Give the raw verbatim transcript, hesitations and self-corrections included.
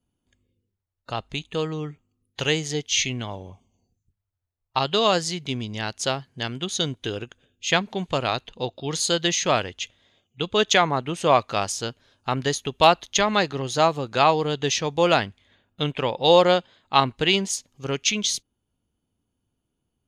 Capitolul treizeci și nouă. A doua zi dimineața ne-am dus în târg și am cumpărat o cursă de șoareci. După ce am adus-o acasă, am destupat cea mai grozavă gaură de șobolani. Într-o oră am prins vreo cinci